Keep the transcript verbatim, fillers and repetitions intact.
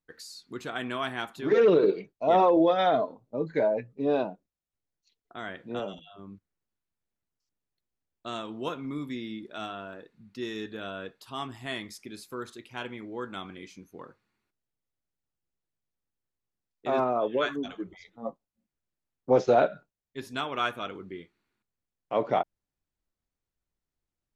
which I know I have to. Really? Yeah. Oh, wow. Okay. Yeah. All right. Yeah. Um, uh, what movie uh, did uh, Tom Hanks get his first Academy Award nomination for? Uh, what, what it would be. Uh, what's that? It's not what I thought it would be. Okay.